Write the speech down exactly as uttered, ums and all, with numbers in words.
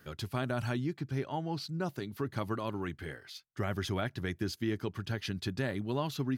to find out how you could pay almost nothing for covered auto repairs. Drivers who activate this vehicle protection today will also